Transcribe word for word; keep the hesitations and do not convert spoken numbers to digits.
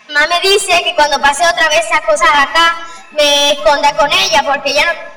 Mamá me dice que cuando pase otra vez esas cosas acá, me esconda con ella, porque ella no